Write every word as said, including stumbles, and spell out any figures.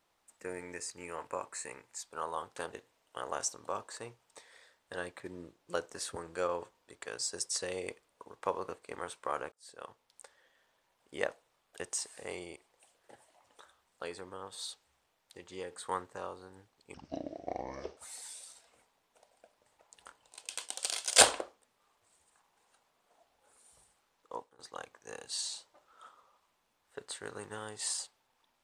doing this new unboxing. It's been a long time since my last unboxing, and I couldn't let this one go because it's a Republic of Gamers product. So yep, it's a laser mouse, the G X one thousand. Opens like this, fits really nice.